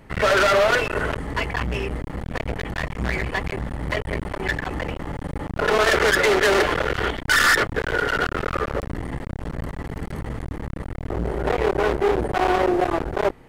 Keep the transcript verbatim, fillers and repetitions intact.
What is that on? I copied second dispatch for your second entrance from your company. Go ahead, fifteen seven.